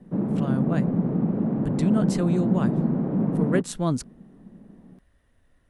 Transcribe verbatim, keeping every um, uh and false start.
Fly away, but do not tell your wife, for red swans